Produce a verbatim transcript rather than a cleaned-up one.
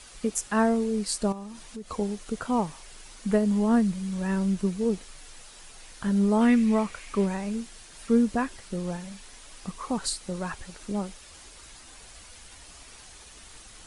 Its arrowy star recalled the car, then winding round the wood, and lime rock grey threw back the ray across the rapid flood.